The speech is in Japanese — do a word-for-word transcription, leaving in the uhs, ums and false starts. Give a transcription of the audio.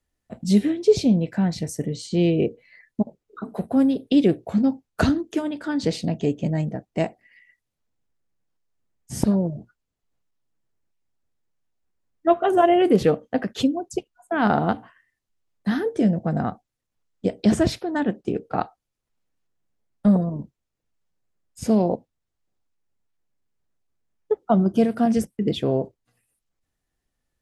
自分自身に感謝するし、もうここにいるこの環境に感謝しなきゃいけないんだって。そう。消化されるでしょ。なんか気持ちがさ、なんていうのかな。や、優しくなるっていうか、うん。そう。向ける感じするでしょ。